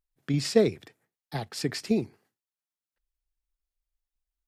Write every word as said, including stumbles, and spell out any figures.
Be saved. Acts sixteen.